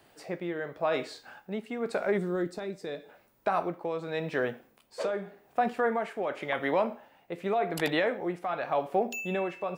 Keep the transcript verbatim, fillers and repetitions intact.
It's heavier in place, and if you were to over rotate it, that would cause an injury. So thank you very much for watching, everyone. If you liked the video or you found it helpful, you know which button